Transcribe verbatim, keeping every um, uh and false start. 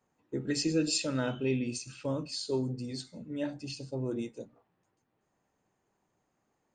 Eu preciso adicionar à playlist funk soul disco minha artista favorita.